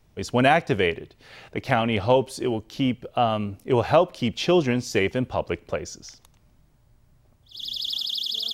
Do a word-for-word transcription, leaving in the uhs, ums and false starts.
When activated, the county hopes it will keep um, it will help keep children safe in public places.